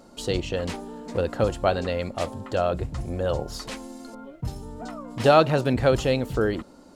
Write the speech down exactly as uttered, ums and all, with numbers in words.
conversation with a coach by the name of Doug Mills. Doug has been coaching for